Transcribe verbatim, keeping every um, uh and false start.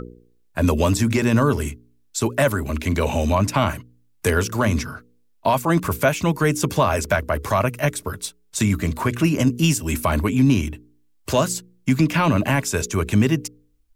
And the ones who get in early so everyone can go home on time. There's Grainger, offering professional-grade supplies backed by product experts so you can quickly and easily find what you need. Plus, you can count on access to a committed team